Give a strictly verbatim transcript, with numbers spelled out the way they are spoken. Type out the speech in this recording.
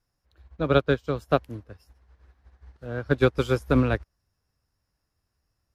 Dobra, to jeszcze ostatni test. Chodzi o to, że jestem lekki.